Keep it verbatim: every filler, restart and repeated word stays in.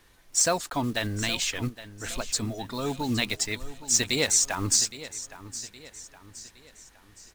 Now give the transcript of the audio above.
Self-condemnation reflects a more global negative, severe stance.